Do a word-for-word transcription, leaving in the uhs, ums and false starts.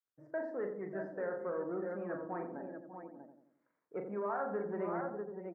especially if you're just there for a routine appointment. If you are visiting,